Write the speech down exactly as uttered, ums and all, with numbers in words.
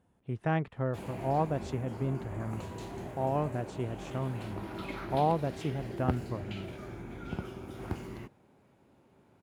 He thanked her for all that she had been to him, all that she had shown him, all that she had done for him.